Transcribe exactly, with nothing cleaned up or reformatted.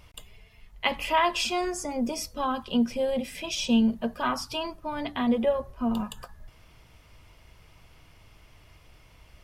Attractions in this park include fishing, a casting pond and a dog park.